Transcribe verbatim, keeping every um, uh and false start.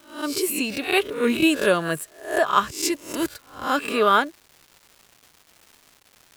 تم چھ سیٹہِ پٮ۪ٹھ الٹی ترٲومٕژ تہٕ اتھ چھ تیُتھ پھکھ یوان۔